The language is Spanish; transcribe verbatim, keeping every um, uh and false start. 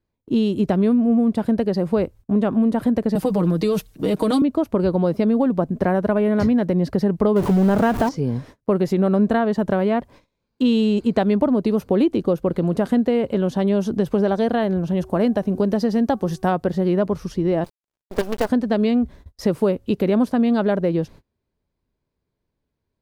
Y, y también hubo mucha gente que se fue, mucha, mucha gente que se fue por motivos económicos, porque como decía mi abuelo, para entrar a trabajar en la mina tenías que ser prove como una rata, sí. porque si no, no entrabas a trabajar. Y, y también por motivos políticos, porque mucha gente en los años después de la guerra, en los años cuarenta, cincuenta, sesenta, pues estaba perseguida por sus ideas. Entonces mucha gente también se fue y queríamos también hablar de ellos.